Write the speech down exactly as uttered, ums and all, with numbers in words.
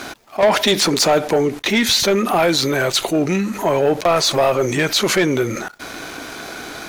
Auch die zum Zeitpunkt tiefsten Eisenerzgruben Europas waren hier zu finden.